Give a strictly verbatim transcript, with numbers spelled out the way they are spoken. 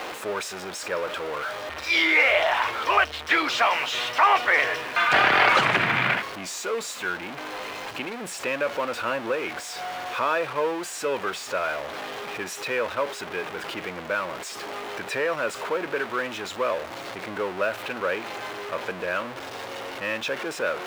forces of Skeletor. Yeah! Let's do some stomping! He's so sturdy, he can even stand up on his hind legs. Hi-ho Silver style. His tail helps a bit with keeping him balanced. The tail has quite a bit of range as well. It can go left and right, up and down. And check this out.